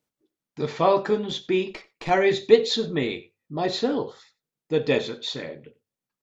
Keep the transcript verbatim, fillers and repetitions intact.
The falcon's beak carries bits of me, myself, the desert said.